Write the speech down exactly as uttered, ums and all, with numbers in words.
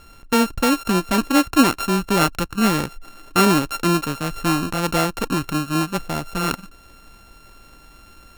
It is placed in a sensitive connection with the optic nerve, on which images are thrown by the delicate mechanism of the false eye.